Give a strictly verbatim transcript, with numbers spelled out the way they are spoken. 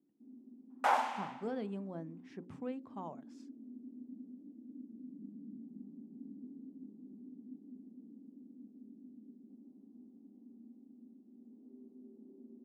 缓歌的英文是 pre-chorus。